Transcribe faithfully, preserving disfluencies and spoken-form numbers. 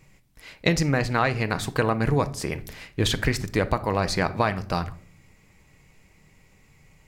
Ensimmäisenä aiheena sukellamme Ruotsiin, jossa kristittyjä pakolaisia vainotaan.